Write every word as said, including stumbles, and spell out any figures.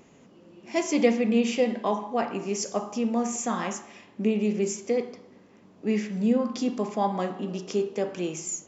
has the definition of what is optimal size been revisited with new key performance indicator place